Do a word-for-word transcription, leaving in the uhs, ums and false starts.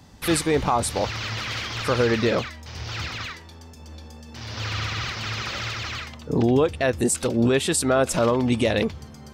physically impossible for her to do. Look at this delicious amount of time I'm going to be getting.